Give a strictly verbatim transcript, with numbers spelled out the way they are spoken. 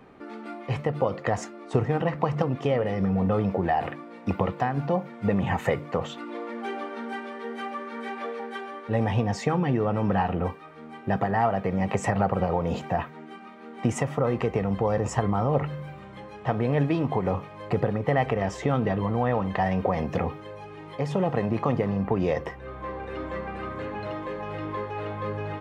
Este podcast surgió en respuesta a un quiebre de mi mundo vincular y, por tanto, de mis afectos. La imaginación me ayudó a nombrarlo. La palabra tenía que ser la protagonista. Dice Freud que tiene un poder ensalmador. También el vínculo, que permite la creación de algo nuevo en cada encuentro. Eso lo aprendí con Jeanine Puyet.